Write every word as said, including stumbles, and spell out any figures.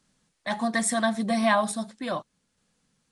Aconteceu na vida real, só que pior.